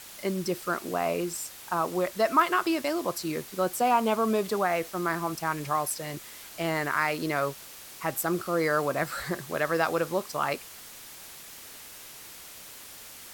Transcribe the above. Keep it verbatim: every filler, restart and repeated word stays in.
in different ways uh, where, that might not be available to you. Let's say I never moved away from my hometown in Charleston and I, you know, had some career, whatever, whatever that would have looked like.